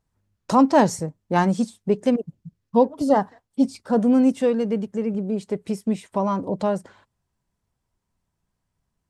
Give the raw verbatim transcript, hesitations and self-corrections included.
Tam tersi. Yani hiç beklemedim. Çok güzel. Hiç kadının hiç öyle dedikleri gibi işte pismiş falan o tarz.